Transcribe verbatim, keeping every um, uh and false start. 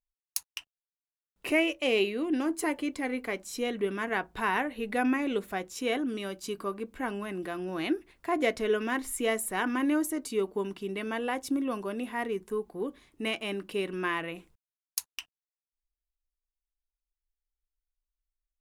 K A U nochaki tarik achiel dwe mar apar higa ma eluf achiel mia ochiko gi prang'wen gang'wen ka jatelo mar siasa mane osetiyo kuom kinde malach miluongo ni Harry Thuku ne en ker mare.